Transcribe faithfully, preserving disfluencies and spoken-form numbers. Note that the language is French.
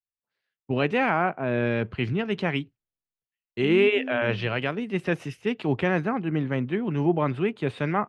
pour aider à, heu, prévenir les caries et heu, j'ai Mmh. regardé des statistiques au Canada en deux mille vingt-deux, au Nouveau-Brunswick, il y a seulement